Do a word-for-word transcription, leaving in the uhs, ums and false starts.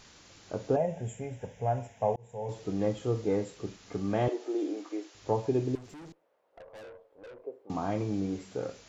A plan to switch the plant's power source to natural gas could dramatically increase profitability, according to America's mining minister.